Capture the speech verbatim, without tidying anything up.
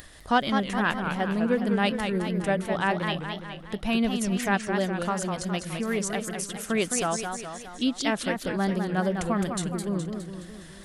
Caught in a trap, it had lingered the night through in dreadful agony, the pain of its entrapped limb causing it to make furious efforts to free itself, each effort but lending another torment to the wound.